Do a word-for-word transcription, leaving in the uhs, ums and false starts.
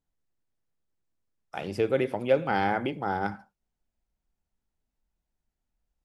Tại xưa có đi phỏng vấn mà biết mà.